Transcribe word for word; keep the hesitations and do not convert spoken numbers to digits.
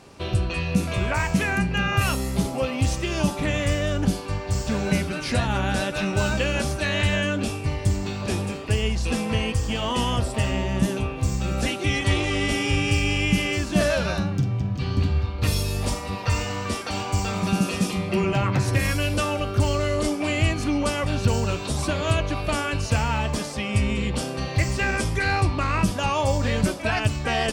Lighten up, well you still can. Don't even try to understand. There's a place to make your stand. Take it easy. Well, I'm standing on a corner of Winslow, Arizona. Such a fine sight to see. It's a girl, my lord, in a flatbed